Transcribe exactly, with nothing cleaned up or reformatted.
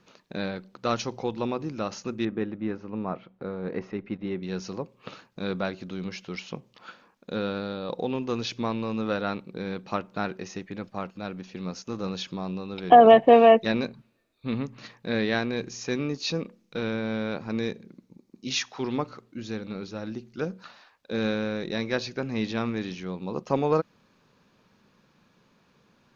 Ee, daha çok kodlama değil de aslında bir belli bir yazılım var. Ee, SAP diye bir yazılım. Ee, belki duymuştursun. Ee, Onun danışmanlığını veren e, partner, SAP'nin partner bir firmasında danışmanlığını veriyorum. Evet, evet. Yani hı hı. Ee, yani senin için e, hani iş kurmak üzerine özellikle e, yani gerçekten heyecan verici olmalı. Tam olarak